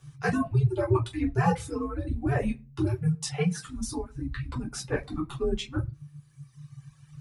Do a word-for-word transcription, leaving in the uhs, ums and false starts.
I don't mean that I want to be a bad fellow in any way, but I've no taste for the sort of thing people expect of a clergyman.